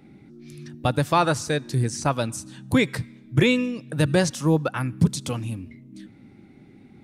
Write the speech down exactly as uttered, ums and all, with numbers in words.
But the father said to his servants, "Quick, bring the best robe and put it on him.